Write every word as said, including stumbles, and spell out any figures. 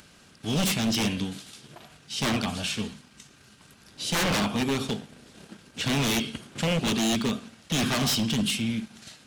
无权监督香港的事务。香港回归后，成为中国的一个地方行政区域，